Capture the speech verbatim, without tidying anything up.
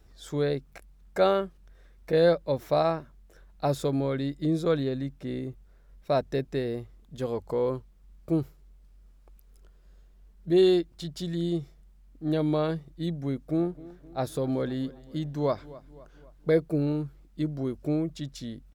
Sueka ke ofa asomoli inzol like fa tete jokoko kʉ ɓe cicili yama ibuɛ kʉ asomoli idua kpɛkʉ ibuɛ kʉ cici